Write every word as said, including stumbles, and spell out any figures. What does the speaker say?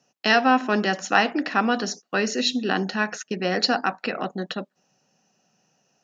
Er war von der zweiten Kammer des Preußischen Landtags gewählter Abgeordneter.